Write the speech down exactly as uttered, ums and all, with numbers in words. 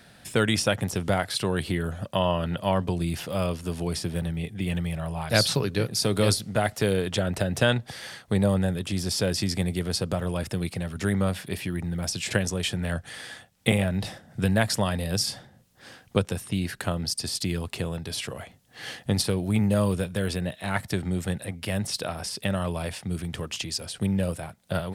thirty seconds of backstory here on our belief of the voice of enemy, the enemy in our lives. Absolutely, do it. So it goes yeah. back to John ten ten. We know in then that Jesus says he's going to give us a better life than we can ever dream of, if you're reading the Message translation there. And the next line is, but the thief comes to steal, kill, and destroy. And so we know that there's an active movement against us in our life moving towards Jesus. We know that. Uh,